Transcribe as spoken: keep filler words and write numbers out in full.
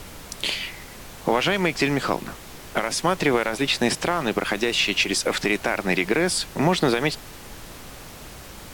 Уважаемая Екатерина Михайловна, рассматривая различные страны, проходящие через авторитарный регресс, можно заметить